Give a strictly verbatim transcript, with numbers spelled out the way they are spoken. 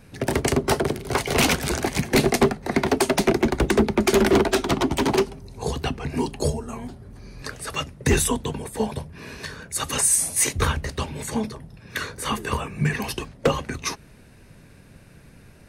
Retape un autre gros lin. Ça va descendre dans mon ventre. Ça va s'hydrater dans mon ventre. Ça va faire un mélange de barbecue.